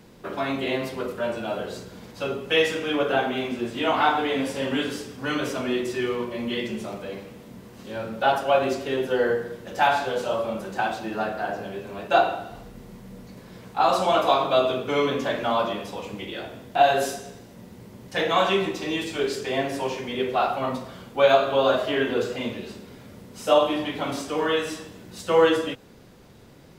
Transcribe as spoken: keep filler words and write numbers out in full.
Playing games with friends and others. So basically what that means is you don't have to be in the same room as somebody to engage in something. You know, that's why these kids are attached to their cell phones, attached to these iPads and everything like that. I also want to talk about the boom in technology and social media. As technology continues to expand, social media platforms will, will adhere to those changes. Selfies become stories, stories become